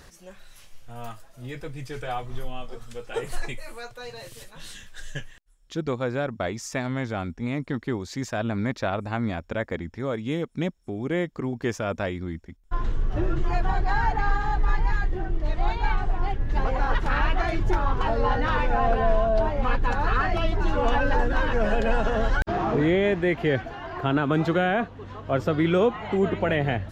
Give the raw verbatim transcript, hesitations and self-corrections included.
हाँ ये तो खींचे थे आप जो वहाँ पे बताए थे बता ही रहे थे ना। जो दो हज़ार बाईस से हमें जानती हैं क्योंकि उसी साल हमने चार धाम यात्रा करी थी और ये अपने पूरे क्रू के साथ आई हुई थी। ये देखिए खाना बन चुका है और सभी लोग टूट पड़े हैं।